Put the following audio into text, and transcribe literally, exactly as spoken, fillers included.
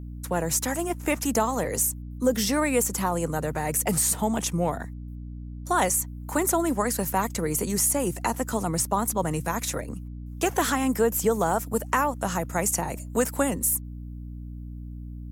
sweater starting at fifty dollars, luxurious Italian leather bags, and so much more. Plus, Quince only works with factories that use safe, ethical, and responsible manufacturing. Get the high-end goods you'll love without the high price tag with Quince.